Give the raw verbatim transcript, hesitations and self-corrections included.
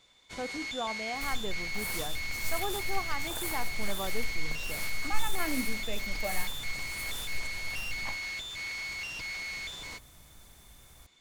تا تو جامعه هم به وجود بیاد. به قول تو همه چیز از خانواده شروع میشه. منم همینجور فکر میکنم.